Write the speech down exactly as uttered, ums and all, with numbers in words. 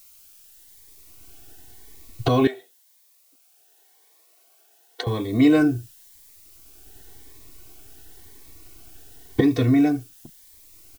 إيطالي إيطالي ميلان إنتر ميلان